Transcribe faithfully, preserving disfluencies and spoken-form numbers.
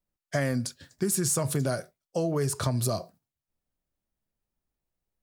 And this is something that always comes up.